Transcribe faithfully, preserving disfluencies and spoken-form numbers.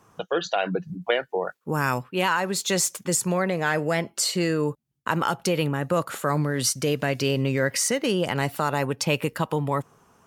the first time, but didn't plan for. Wow. Yeah. I was just this morning, I went to, I'm updating my book, Frommer's Day by Day in New York City. And I thought I would take a couple more